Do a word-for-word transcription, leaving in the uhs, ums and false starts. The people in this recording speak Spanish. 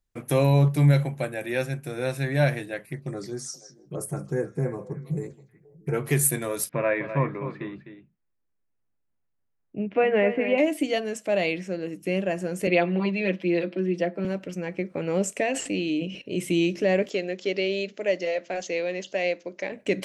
Pronto tú me acompañarías entonces a ese viaje, ya que conoces bastante del tema, porque creo que este no es para ir solo, sí. Bueno, ese viaje sí ya no es para ir solo, si tienes razón, sería muy divertido pues ir ya con una persona que conozcas y, y sí, claro, ¿quién no quiere ir por allá de paseo en esta época? ¿Qué